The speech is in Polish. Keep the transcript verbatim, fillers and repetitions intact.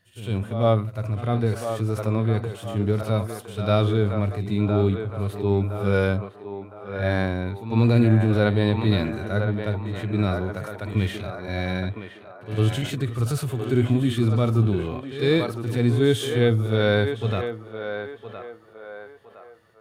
Z czym chyba tak naprawdę jak się zastanowię jako przedsiębiorca w sprzedaży, w marketingu i po prostu w, e, w pomaganiu ludziom zarabiania pieniędzy, tak? Tak bym siebie nazwał, tak, tak myślę. E, bo rzeczywiście tych procesów, o których mówisz, jest bardzo dużo. Ty specjalizujesz się w podatkach.